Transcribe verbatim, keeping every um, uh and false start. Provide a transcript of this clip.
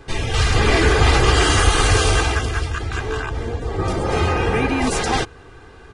Radiant's top